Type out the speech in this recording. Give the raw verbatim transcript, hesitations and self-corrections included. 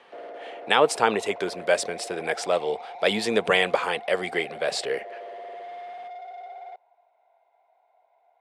Now it's time to take those investments to the next level by using the brand behind every great investor.